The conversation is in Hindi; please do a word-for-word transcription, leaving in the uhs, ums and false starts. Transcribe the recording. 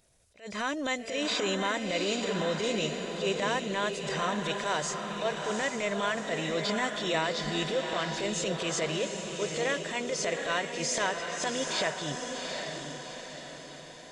प्रधानमंत्री श्रीमान नरेंद्र मोदी ने केदारनाथ धाम विकास और पुनर्निर्माण परियोजना की आज वीडियो कॉन्फ्रेंसिंग के जरिए उत्तराखंड सरकार के साथ समीक्षा की।